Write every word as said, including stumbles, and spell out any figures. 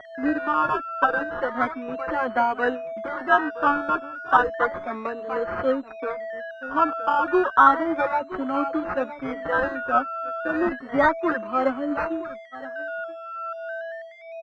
निर्माण परम सभा की इच्छा दावल दुर्गम सहमत अल्पक संबंध में सोच हम आगू आने वाला चुनौती सबके जान का समुद्र व्याकुल भ रहल छी।